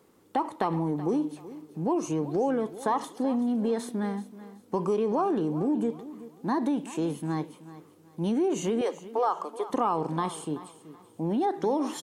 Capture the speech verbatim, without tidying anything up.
Так тому и быть, Божья воля, Царство небесное. Погоревали и будет, надо и честь знать. Не весь же век плакать и траур носить. У меня тоже